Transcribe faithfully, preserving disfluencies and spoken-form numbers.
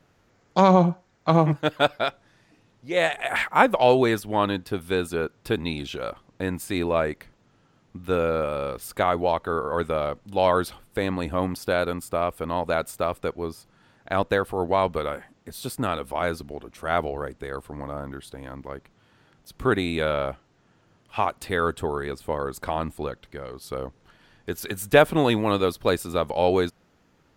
Oh, oh. Yeah, I've always wanted to visit Tunisia and see, like, the Skywalker or the Lars family homestead and stuff and all that stuff that was out there for a while, but I, it's just not advisable to travel right there from what I understand. Like, it's pretty uh, hot territory as far as conflict goes, so it's it's definitely one of those places I've always